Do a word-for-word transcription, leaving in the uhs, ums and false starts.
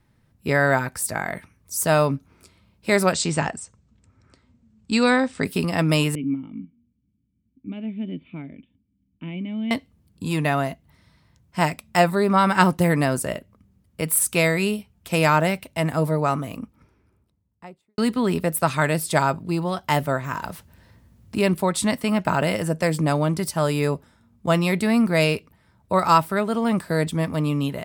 You're a rock star. So here's what she says. You are a freaking amazing mom. Motherhood is hard. I know it. You know it. Heck, every mom out there knows it. It's scary, chaotic, and overwhelming. I truly believe it's the hardest job we will ever have. The unfortunate thing about it is that there's no one to tell you when you're doing great or offer a little encouragement when you need it.